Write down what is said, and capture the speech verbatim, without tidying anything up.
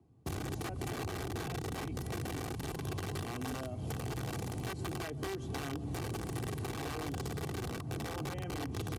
last week. And uh, this is my first hunt. I was more damaged